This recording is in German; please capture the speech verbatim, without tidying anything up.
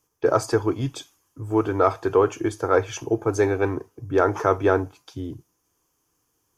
Der Asteroid wurde nach der deutsch-österreichischen Opernsängerin Bianca Bianchi